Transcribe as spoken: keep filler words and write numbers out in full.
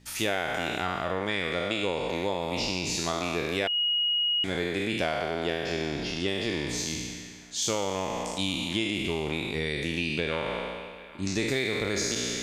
Fiani a Romeo da Bigoti, uomo vicinissimo al leader di Arma dell'Italia, gli Angelucci. Gli Angelucci sono gli editori eh, di Libero. Il decreto per